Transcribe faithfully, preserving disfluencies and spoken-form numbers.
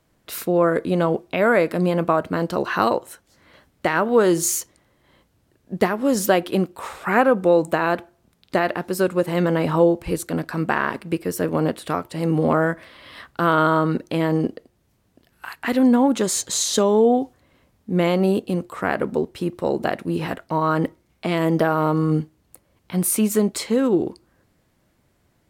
for, you know, Eric, I mean, about mental health. That was, that was like incredible, that, that episode with him. And I hope he's going to come back because I wanted to talk to him more. Um, and I don't know, just so many incredible people that we had on. And, um, and season two,